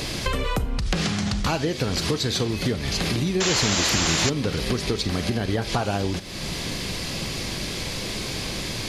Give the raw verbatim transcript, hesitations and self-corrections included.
A D Transcose Soluciones, líderes en distribución de repuestos y maquinaria para